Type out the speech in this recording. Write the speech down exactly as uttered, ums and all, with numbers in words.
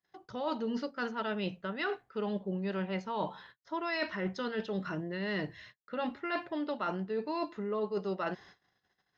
더 능숙한 사람이 있다면 그런 공유를 해서 서로의 발전을 좀 갖는 그런 플랫폼도 만들고 블로그도